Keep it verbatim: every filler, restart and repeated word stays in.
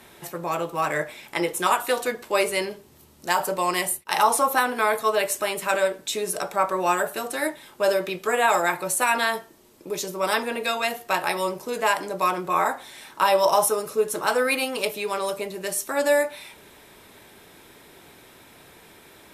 for bottled water, and it's not filtered poison. That's a bonus. I also found an article that explains how to choose a proper water filter, whether it be Brita or Aquasana, which is the one I'm going to go with, but I will include that in the bottom bar. I will also include some other reading if you want to look into this further.